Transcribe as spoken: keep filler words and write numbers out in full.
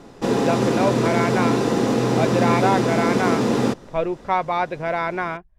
लखनऊ घराना, अजरारा घराना, फर्रुखाबाद घराना